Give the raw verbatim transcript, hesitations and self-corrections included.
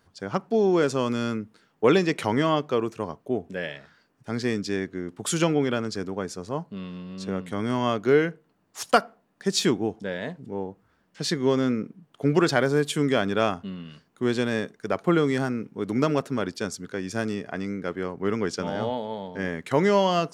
제가 학부에서는 원래 이제 경영학과로 들어갔고 네. 당시에 이제 그 복수 전공이라는 제도가 있어서 음... 제가 경영학을 후딱 해치우고 네. 뭐 사실 그거는 공부를 잘해서 해치운 게 아니라 음. 그 예전에 그 나폴레옹이 한 뭐 농담 같은 말 있지 않습니까? 이산이 아닌가벼 뭐 이런 거 있잖아요. 네, 경영학